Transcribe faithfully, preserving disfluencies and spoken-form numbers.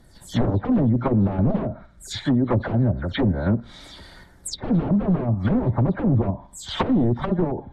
有这么一个男的，是一个感染的病人。这男的呢没有什么症状，所以他就